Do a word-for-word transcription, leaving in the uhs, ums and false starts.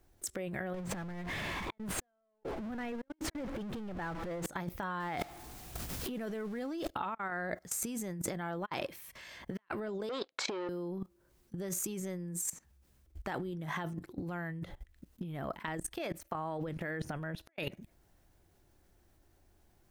spring, early summer. And so when I really started thinking about this, I thought, you know, there really are seasons in our life that relate to the seasons that we have learned, you know, as kids: fall, winter, summer, spring.